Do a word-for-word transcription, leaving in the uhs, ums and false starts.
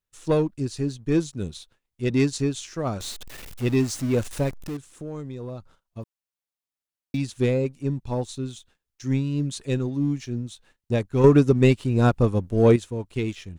float is his business. It is his trust. It is the effective formula of these vague impulses, dreams, and illusions that go to the making up of a boy's vocation.